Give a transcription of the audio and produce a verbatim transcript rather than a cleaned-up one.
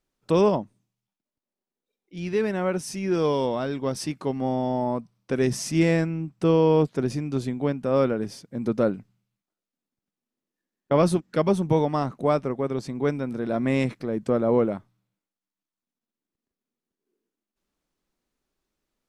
¿Todo? Y deben haber sido algo así como trescientos, trescientos cincuenta dólares en total. Capaz, un- capaz un poco más, cuatro, cuatrocientos cincuenta entre la mezcla y toda la bola.